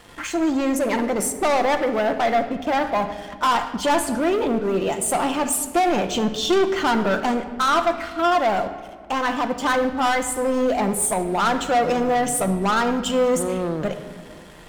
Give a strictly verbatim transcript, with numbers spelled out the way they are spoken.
actually using, and I'm going to spill it everywhere if I don't be careful, uh, just green ingredients. So I have spinach and cucumber and avocado, and I have Italian parsley and cilantro in there, some lime juice. Mm. But